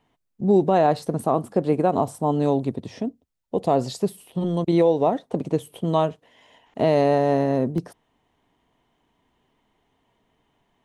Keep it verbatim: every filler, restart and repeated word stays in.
Bu bayağı işte mesela Anıtkabir'e giden Aslanlı yol gibi düşün. O tarz işte sütunlu bir yol var. Tabii ki de sütunlar eee, bir